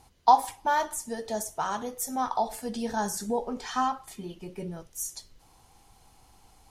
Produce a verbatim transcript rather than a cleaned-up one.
Oftmals wird das Badezimmer auch für die Rasur und Haarpflege genutzt.